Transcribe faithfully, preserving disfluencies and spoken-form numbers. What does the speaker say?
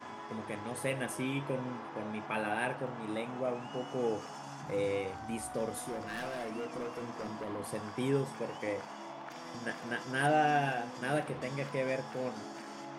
como que no sé, nací con, con mi paladar, con mi lengua un poco eh, distorsionada, yo creo que en cuanto a los sentidos, porque na, na, nada, nada que tenga que ver con,